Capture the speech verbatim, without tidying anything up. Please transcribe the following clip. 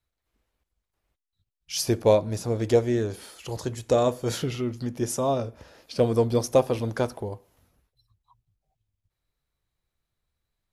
Je sais pas, mais ça m'avait gavé. euh, Je rentrais du taf, je, je mettais ça. euh, J'étais en mode ambiance taf à vingt-quatre quoi.